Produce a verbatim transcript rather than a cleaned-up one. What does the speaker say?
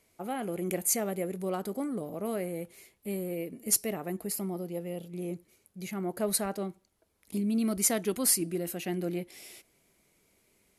lo ringraziava di aver volato con loro e, e, e sperava in questo modo di avergli, diciamo, causato il minimo disagio possibile, facendogli